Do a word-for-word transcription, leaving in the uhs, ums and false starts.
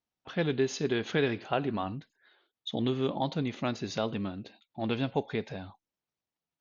Après le décès de Frederick Haldimand, son neveu Anthony Francis Haldimand en devient propriétaire.